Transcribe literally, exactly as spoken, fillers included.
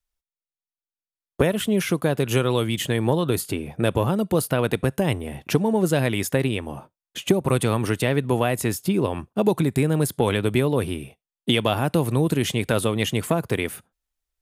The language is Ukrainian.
Перш ніж шукати джерело вічної молодості, непогано поставити питання, чому ми взагалі старіємо? Що протягом життя відбувається з тілом або клітинами з погляду біології? Є багато внутрішніх та зовнішніх факторів,